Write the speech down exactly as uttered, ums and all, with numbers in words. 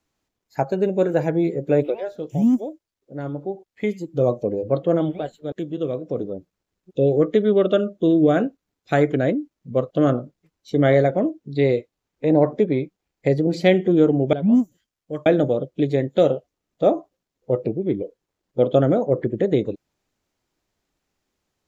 सात दिन पर जहाँ भी एप्लाई करिया सो ना हमको फीस दवा पड़ो बर्तमान हमको आसिक ओटीपी दवा पड़ो तो ओटीपी बर्तमान टू वन फाइव नाइन बर्तमान सी मांगेला कौन जे N OTP has been send to your mobile mobile number please enter the OTP below बर्तमान हमें ओटीपी टे दे